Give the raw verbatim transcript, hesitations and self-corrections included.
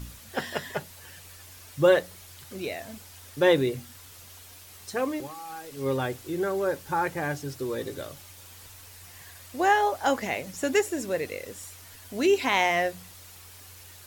But yeah, baby, tell me why you were like, you know what, podcast is the way to go. Well, okay, so this is what it is. We have